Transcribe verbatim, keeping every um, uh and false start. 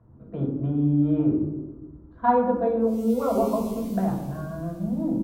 ปิดดีใครจะไปรู้หรอว่าเขาคิดแบบนั้น